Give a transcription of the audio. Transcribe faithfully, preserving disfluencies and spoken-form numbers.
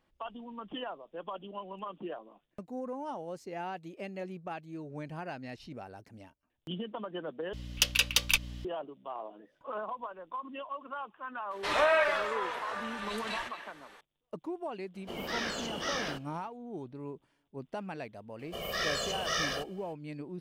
ပါတီဝင်မဖြစ်ရပါဘယ်ပါတီဝင်ဝင်မှဖြစ်ရပါကိုတော့ရောဆရာဒီ N L D ပါတီကိုဝင်ထားတာများရှိပါလားခင်ဗျဒီစစ်တမကျတဲ့ဘယ်ဆရာလို့ပါပါတယ်ဟုတ်ပါတယ်ကော်မတီဥက္ကဋ္ဌခန့်တာဟိုဒီမဝင်ထားမှခန့်တာပါအခုပေါ့လေဒီကော်မတီအဖွဲ့ဝင်၅ဦးကိုသူတို့ဟိုတတ်မှတ်လိုက်တာပေါ့လေဆရာအရှင်ကိုဦးအောင်မြင့်တို့ဦး